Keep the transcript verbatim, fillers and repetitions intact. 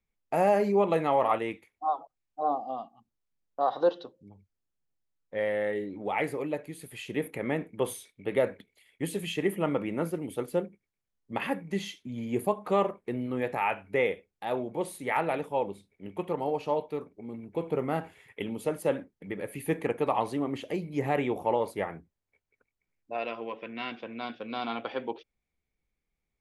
أيوه الله ينوّر عليك. آه، آه، آه، آه، آه حضرته. إمم. آآ وعايز أقول لك يوسف الشريف كمان بُص بجد، يوسف الشريف لمّا بينزّل مسلسل ما حدّش يفكّر إنه يتعدّاه أو بُص يعلّي عليه خالص، من كتر ما هو شاطر ومن كتر ما المسلسل بيبقى فيه فكرة كده عظيمة مش أي هري وخلاص يعني. لا، لا هو فنان، فنان، فنان أنا باحبه